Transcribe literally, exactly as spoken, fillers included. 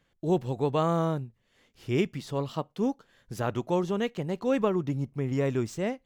অ' ভগৱান, সেই পিছল সাপটোক যাদুকৰজনে কেনেকৈ বাৰু ডিঙিত মেৰিয়াই লৈছে?